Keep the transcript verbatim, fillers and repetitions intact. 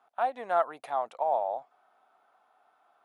I do not recount all.